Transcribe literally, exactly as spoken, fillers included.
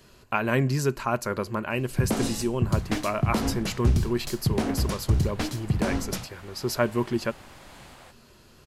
Allein diese Tatsache, dass man eine feste Vision hat, die bei achtzehn Stunden durchgezogen ist, sowas wird, glaube ich, nie wieder existieren. Es ist halt wirklich